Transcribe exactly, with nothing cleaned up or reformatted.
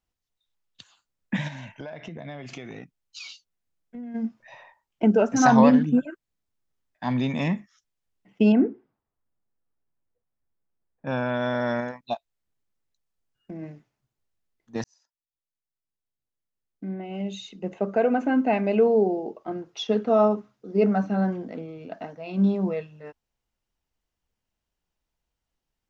لا اكيد هنعمل كده يعني. مم. انتوا اصلا بس حوار عاملين ال- ثيم؟ عاملين ايه؟ ثيم. آه لا. لسه. مش بتفكروا مثلا تعملوا أنشطة غير مثلا الأغاني وال